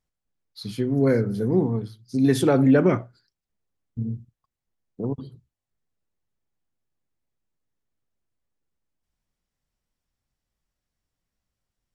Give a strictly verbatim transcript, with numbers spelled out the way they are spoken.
C'est chez vous, ouais, j'avoue. euh, C'est les seuls à vivre là-bas. Mm. J'avoue.